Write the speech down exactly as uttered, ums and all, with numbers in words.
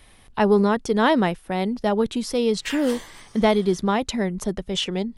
"I will not deny, my friend, that what you say is true, and that it is my turn," said the fisherman.